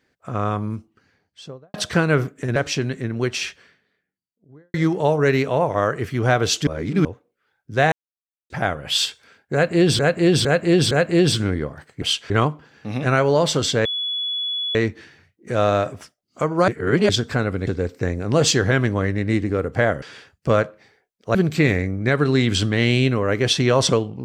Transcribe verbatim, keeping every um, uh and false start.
Um, so that's kind of an exception in which where you already are, if you have a studio, you know, that is Paris. That is, that is, that is, that is New York, you know? Mm-hmm. And I will also say, uh, a writer is a kind of an into that thing, unless you're Hemingway and you need to go to Paris. But Stephen King never leaves Maine, or I guess he also